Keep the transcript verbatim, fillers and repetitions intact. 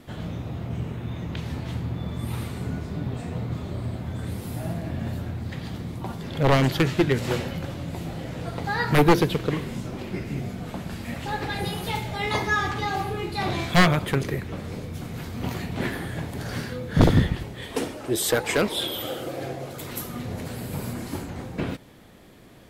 आराम से ही लेट जाओ। मैं इधर से चक्कर लो। हाँ हाँ चलते हैं। These sections